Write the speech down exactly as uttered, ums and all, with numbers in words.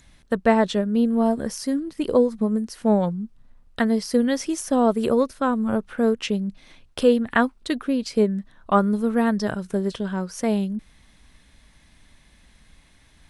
The badger meanwhile assumed the old woman's form, and as soon as he saw the old farmer approaching, came out to greet him on the veranda of the little house, saying,